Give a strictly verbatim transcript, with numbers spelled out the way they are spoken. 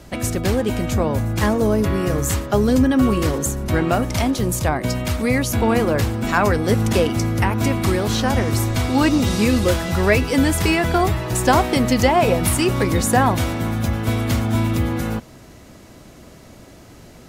like stability control, alloy wheels, aluminum wheels, remote engine start, rear spoiler, power liftgate, active grille shutters. Wouldn't you look great in this vehicle? Stop in today and see for yourself.